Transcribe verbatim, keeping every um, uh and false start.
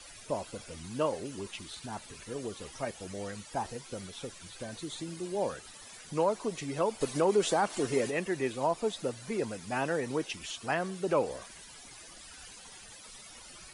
thought that the no which he snapped at her was a trifle more emphatic than the circumstances seemed to warrant. Nor could she help but notice after he had entered his office the vehement manner in which he slammed the door.